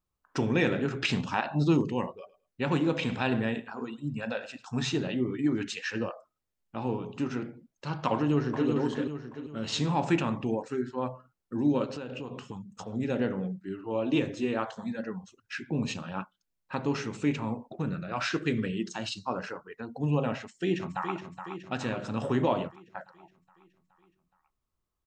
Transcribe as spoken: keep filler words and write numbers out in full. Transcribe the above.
种类了，就是品牌，那都有多少个？然后一个品牌里面还有一年的同系的又有又有几十个，然后就是它导致就是这个东西呃型号非常多，所以说如果在做统统一的这种，比如说链接呀，统一的这种是共享呀，它都是非常困难的，要适配每一台型号的设备，但工作量是非常大的，而且可能回报也不太大。